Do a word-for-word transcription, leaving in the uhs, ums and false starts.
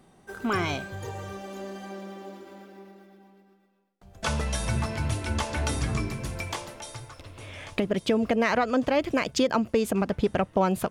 ខ្មែរកិច្ចប្រជុំគណៈរដ្ឋមន្ត្រីថ្នាក់ជាតិអំពីសមត្ថភាពប្រព័ន្ធ